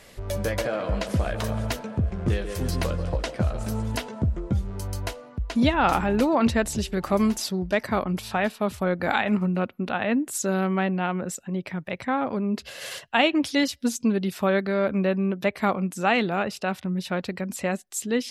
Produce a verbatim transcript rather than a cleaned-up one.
Becker und Pfeiffer, der Fußball-Podcast. Ja, hallo und herzlich willkommen zu Becker und Pfeiffer Folge hunderteins. Äh, mein Name ist Annika Becker und eigentlich müssten wir die Folge nennen Becker und Seiler. Ich darf nämlich heute ganz herzlich